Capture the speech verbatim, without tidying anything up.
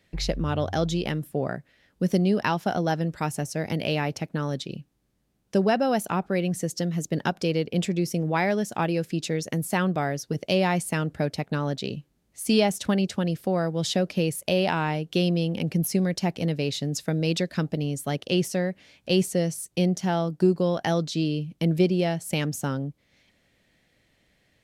flagship model L G M four with a new Alpha eleven processor and A I technology. The WebOS operating system has been updated, introducing wireless audio features and soundbars with A I Sound Pro technology. C E S twenty twenty-four will showcase A I, gaming, and consumer tech innovations from major companies like Acer, Asus, Intel, Google, L G, NVIDIA, Samsung,